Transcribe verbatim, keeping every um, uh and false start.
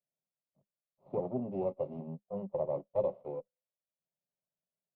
Si algun dia tenim un treball per a fer